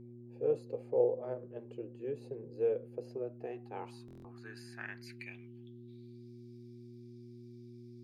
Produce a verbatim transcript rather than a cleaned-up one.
First of all, I am introducing the facilitators of this science camp.